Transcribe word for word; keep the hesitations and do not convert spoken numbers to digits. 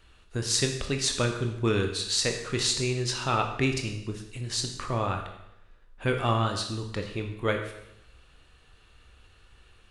The simply spoken words set Christina's heart beating with innocent pride. Her eyes looked at him gratefully.